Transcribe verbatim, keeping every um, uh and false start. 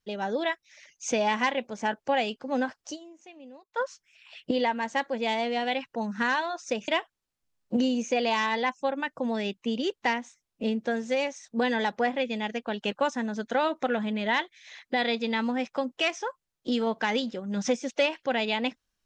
levadura, se deja reposar por ahí como unos quince minutos y la masa pues ya debe haber esponjado, se estira y se le da la forma como de tiritas. Entonces, bueno, la puedes rellenar de cualquier cosa. Nosotros por lo general la rellenamos es con queso y bocadillo. No sé si ustedes por allá han